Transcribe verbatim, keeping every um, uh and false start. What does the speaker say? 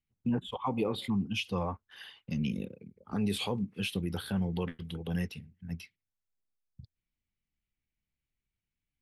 ناس صحابي اصلا قشطه يعني. عندي صحاب قشطه بيدخنوا برضه، وبنات يعني عادي.